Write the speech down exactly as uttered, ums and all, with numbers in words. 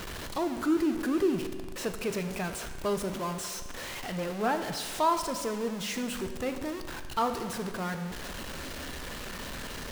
"Oh, goody, goody," said Kit and Kat, both at once, and they ran as fast as their wooden shoes would take them out into the garden.